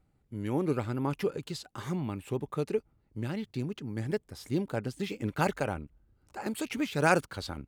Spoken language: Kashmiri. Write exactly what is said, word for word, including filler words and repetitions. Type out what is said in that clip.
میون رہنما چھ أکس اہم منصوبہٕ خٲطرٕ میانہ ٹیمٕچ محنت تسلیم کرنس نش انکار کران تہٕ امہ سۭتۍ چھ مےٚ شرارت کھسان۔